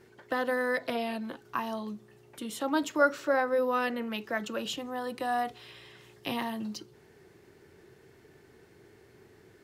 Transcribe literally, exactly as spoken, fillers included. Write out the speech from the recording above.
better, and I'll do so much work for everyone and make graduation really good. And